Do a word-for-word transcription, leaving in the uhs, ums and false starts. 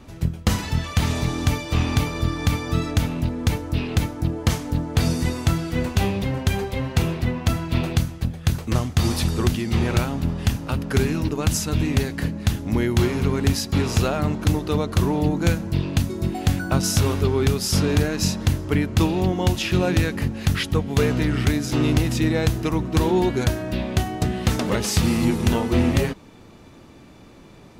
Нам путь к другим мирам открыл двадцатый век. Мы вырвались из замкнутого круга, а сотовую связь придумал человек, чтоб в этой жизни не терять друг друга. В России в новый век